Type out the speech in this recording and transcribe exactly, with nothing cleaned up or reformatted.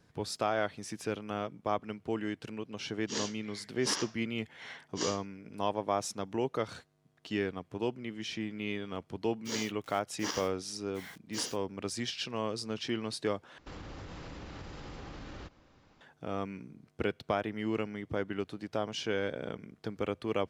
postajah, in sicer na Babnem polju je trenutno še vedno minus dve stopinji, um, Nova vas na Blokah, ki je na podobni višini, na podobni lokaciji, pa z isto mraziščno značilnostjo. Um, pred parimi urami pa je bilo tudi tam še um, temperatura